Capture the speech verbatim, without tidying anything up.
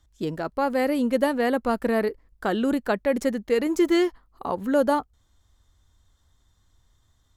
எங்க அப்பா வேற இங்க தான் வேல பாக்குறாரு, கல்லூரி கட் அடிச்சது தெரிஞ்சது அவ்ளோ தான்.